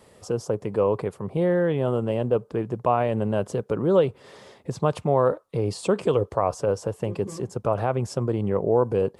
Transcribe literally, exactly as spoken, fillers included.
It's like they go, okay, from here, you know, then they end up, they, they buy, and then that's it. But really, it's much more a circular process. I think mm-hmm. it's it's about having somebody in your orbit